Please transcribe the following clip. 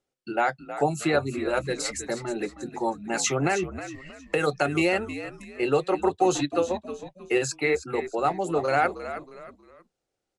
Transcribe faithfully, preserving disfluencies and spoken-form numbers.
la confiabilidad del sistema eléctrico nacional. Pero también el otro propósito es que lo podamos lograr